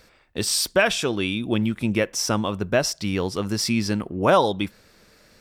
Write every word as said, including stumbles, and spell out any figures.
especially when you can get some of the best deals of the season well before.